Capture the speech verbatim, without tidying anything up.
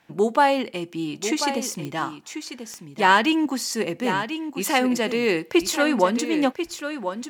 모바일 앱이 출시됐습니다. 모바일 앱이 출시됐습니다. 야링구스 앱은 야링구스 이 사용자를 앱은 피츠로이 원주민역 피츠로이 원주민